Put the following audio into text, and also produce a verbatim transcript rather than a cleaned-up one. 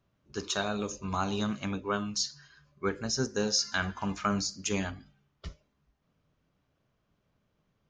The child of Malian immigrants witnesses this and confronts Jeanne.